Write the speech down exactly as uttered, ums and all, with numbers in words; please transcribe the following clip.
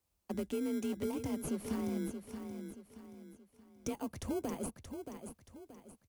beginnen die Blätter zu fallen. Der Oktober ist